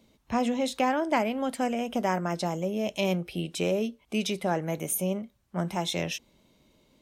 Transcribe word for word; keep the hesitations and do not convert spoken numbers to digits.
پژوهشگران در این مطالعه که در مجله ان پی جی دیجیتال مدیسین منتشر شد